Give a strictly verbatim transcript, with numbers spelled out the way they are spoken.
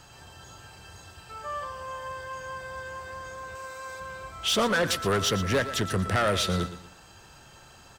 Some experts object to comparisons